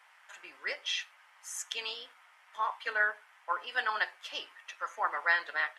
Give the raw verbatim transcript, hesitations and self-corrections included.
To be rich, skinny, popular, or even own a cape to perform a random act